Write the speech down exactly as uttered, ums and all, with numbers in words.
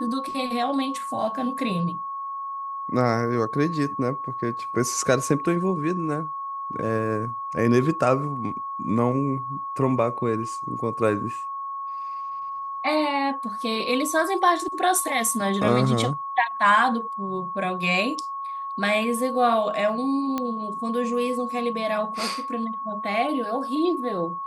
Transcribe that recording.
do que realmente foca no crime. Ah, eu acredito, né? Porque, tipo, esses caras sempre estão envolvidos, né? É, é inevitável não trombar com eles, encontrar eles. É, porque eles fazem parte do processo, né? Geralmente a gente é Aham. contratado por, por alguém, mas igual, é um. Quando o juiz não quer liberar o corpo para o necrotério, é horrível.